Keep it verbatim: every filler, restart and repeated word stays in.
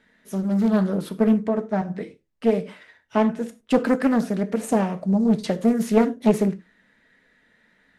Estás mencionando algo súper importante que antes yo creo que no se le prestaba como mucha atención, es el